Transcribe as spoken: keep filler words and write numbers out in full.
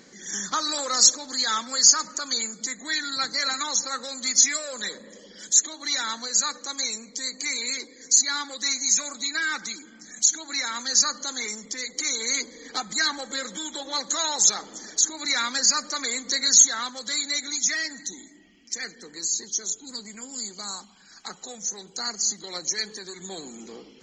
allora scopriamo esattamente quella che è la nostra condizione, scopriamo esattamente che siamo dei disordinati, scopriamo esattamente che abbiamo perduto qualcosa, scopriamo esattamente che siamo dei negligenti. Certo che se ciascuno di noi va a confrontarsi con la gente del mondo,